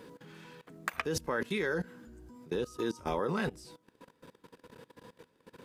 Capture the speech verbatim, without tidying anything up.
This part here, this is our lens.